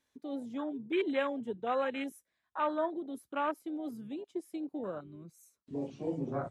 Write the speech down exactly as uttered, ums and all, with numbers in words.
de um bilhão de dólares ao longo dos próximos vinte e cinco anos. Nós somos a